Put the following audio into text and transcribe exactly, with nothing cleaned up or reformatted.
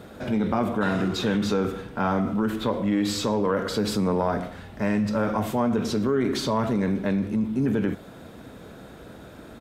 Happening above ground in terms of um, rooftop use, solar access and the like. And uh, I find that it's a very exciting and, and innovative